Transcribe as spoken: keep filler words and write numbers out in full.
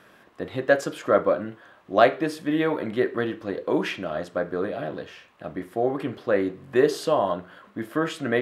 then hit that subscribe button, like this video, and get ready to play Ocean Eyes by Billie Eilish. Now before we can play this song, we first need to make